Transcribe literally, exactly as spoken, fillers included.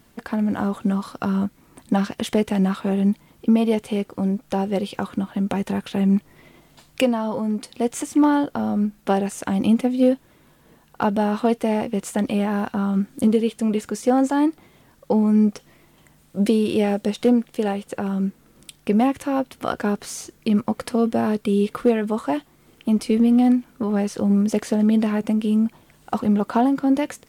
kann man auch noch äh, nach, später nachhören in Mediathek und da werde ich auch noch einen Beitrag schreiben. Genau, und letztes Mal ähm, war das ein Interview, aber heute wird es dann eher ähm, in die Richtung Diskussion sein. Und wie ihr bestimmt vielleicht ähm, gemerkt habt, gab es im Oktober die Queer Woche in Tübingen, wo es um sexuelle Minderheiten ging, auch im lokalen Kontext.